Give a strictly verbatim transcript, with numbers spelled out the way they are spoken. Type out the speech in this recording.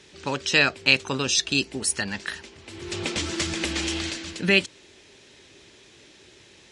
počeo ekološki ustanak. Već